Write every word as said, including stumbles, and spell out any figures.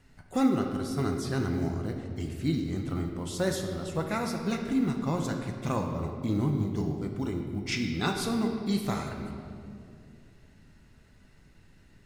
Quando una persona anziana muore e i figli entrano in possesso della sua casa, la prima cosa che trovano in ogni dove, pure in cucina, sono i farmi.